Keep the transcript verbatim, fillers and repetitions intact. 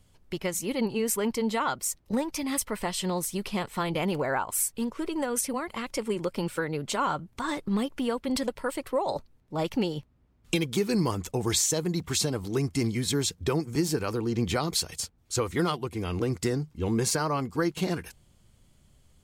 Because you didn't use LinkedIn Jobs. LinkedIn has professionals you can't find anywhere else, including those who aren't actively looking for a new job, but might be open to the perfect role, like me. In a given month, over seventy percent of LinkedIn users don't visit other leading job sites. So if you're not looking on LinkedIn, you'll miss out on great candidates.